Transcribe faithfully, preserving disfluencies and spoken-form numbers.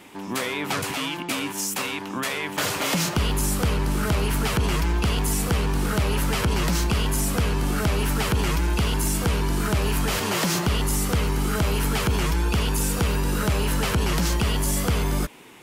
Rave, repeat, eat, sleep, rave, repeat. Eat, sleep, rave, repeat. Eat, sleep, rave, repeat. Eat, sleep, rave, repeat. Eat, sleep, rave, repeat. Eat, sleep, rave, repeat. Eat, sleep, rave, repeat. Eat, sleep.